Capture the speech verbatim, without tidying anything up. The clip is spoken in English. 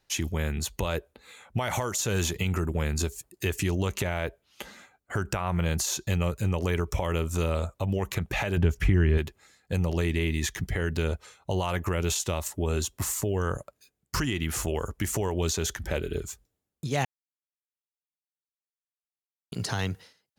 she wins. But my heart says Ingrid wins. If if you look at her dominance in the in the later part of the a more competitive period in the late eighties compared to a lot of Greta's stuff was before pre eighty-four, before it was as competitive. Yeah. In time,